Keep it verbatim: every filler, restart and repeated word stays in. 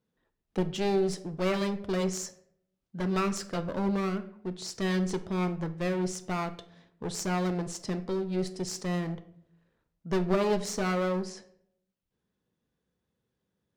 the Jews' wailing place, the Mosque of Omar, which stands upon the very spot where Solomon's temple used to stand, the Way of Sorrows,